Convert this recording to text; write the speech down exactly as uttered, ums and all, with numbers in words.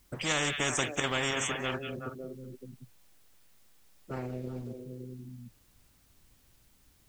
क्या ये कह सकते हैं भाई, ऐसे कर